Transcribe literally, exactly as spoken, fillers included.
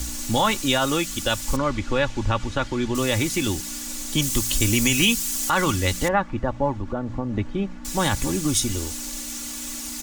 মই ইয়ালৈ কিতাপখনৰ বিষয়ে সোধা পোছা কৰিবলৈ আহিছিলোঁ, কিন্তু খেলিমেলি আৰু লেতেৰা কিতাপৰ দোকানখন দেখি মই আঁতৰি গৈছিলোঁ।